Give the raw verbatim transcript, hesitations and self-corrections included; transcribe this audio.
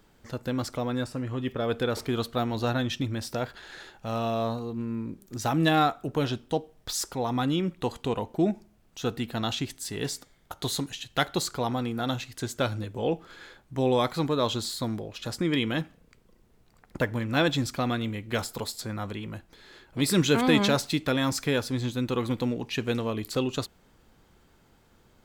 Tá téma sklamania sa mi hodí práve teraz, keď rozprávame o zahraničných mestách. Uh, za mňa úplne, že top sklamaním tohto roku, čo sa týka našich ciest, a to som ešte takto sklamaný na našich cestách nebol, bolo, ako som povedal, že som bol šťastný v Ríme, tak môjim najväčším sklamaním je gastroscéna v Ríme. Myslím, že v tej mm. časti talianskej, ja si myslím, že tento rok sme tomu určite venovali celú časť